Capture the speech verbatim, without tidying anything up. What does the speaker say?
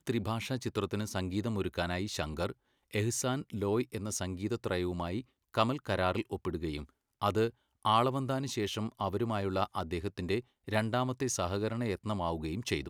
ത്രിഭാഷാ ചിത്രത്തിന് സംഗീതമൊരുക്കാനായി ശങ്കർ, എഹ്സാൻ, ലോയ് എന്ന സംഗീതത്രയവുമായി കമൽ കരാറിൽ ഒപ്പിടുകയും അത് ആളവന്താന് ശേഷം അവരുമായുള്ള അദ്ദേഹത്തിന്റെ രണ്ടാമത്തെ സഹകരണയത്നമാവുകയും ചെയ്തു.